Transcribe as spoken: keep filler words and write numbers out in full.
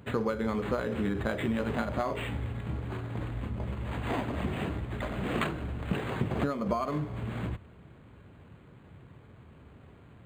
For webbing on the side, you attach any other kind of pouch. Here on the bottom,